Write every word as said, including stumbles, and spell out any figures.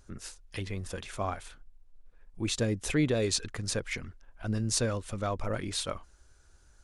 eighteen thirty-five. We stayed three days at Concepcion and then sailed for Valparaiso.